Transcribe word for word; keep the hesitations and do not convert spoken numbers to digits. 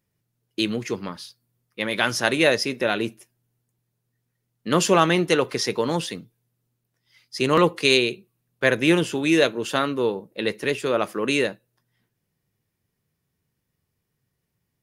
y muchos más, que me cansaría decirte la lista. No solamente los que se conocen, sino los que perdieron su vida cruzando el estrecho de la Florida,